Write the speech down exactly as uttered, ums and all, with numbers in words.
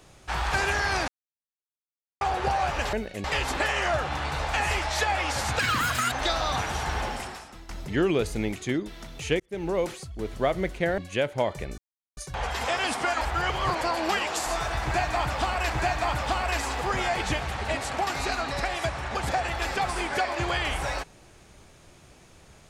It is! one and it's here! A J Styles! You're listening to Shake Them Ropes with Rob McCarron, Jeff Hawkins. It has been rumored for weeks that the hottest, that the hottest free agent in sports entertainment was heading to W W E.